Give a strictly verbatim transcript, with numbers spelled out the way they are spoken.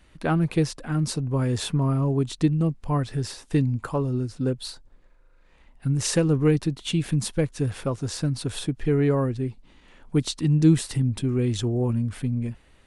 The anarchist answered by a smile which did not part his thin, colourless lips, and the celebrated chief inspector felt a sense of superiority which induced him to raise a warning finger.